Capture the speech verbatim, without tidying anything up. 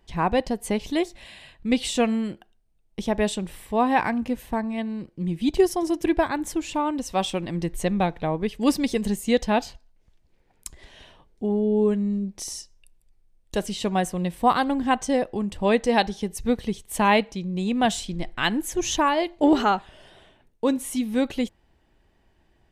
Ich habe tatsächlich mich schon, ich habe ja schon vorher angefangen, mir Videos und so drüber anzuschauen. Das war schon im Dezember, glaube ich, wo es mich interessiert hat. Und dass ich schon mal so eine Vorahnung hatte. Und heute hatte ich jetzt wirklich Zeit, die Nähmaschine anzuschalten. Oha. Und sie wirklich